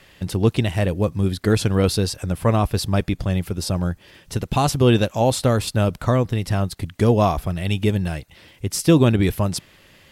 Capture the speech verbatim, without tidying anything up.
And so looking ahead at what moves Gersson Rosas and the front office might be planning for the summer, to the possibility that all-star snub Karl-Anthony Towns could go off on any given night, it's still going to be a fun